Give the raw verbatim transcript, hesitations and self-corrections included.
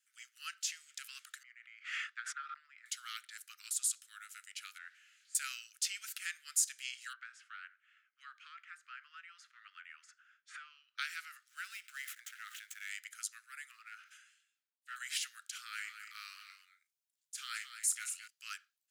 We want to develop a community that's not only interactive but also supportive of each other. So Tea with Ken wants to be your best friend. We're a podcast by millennials for millennials. So I have a really brief introduction today because we're running on a very short time um, time schedule. But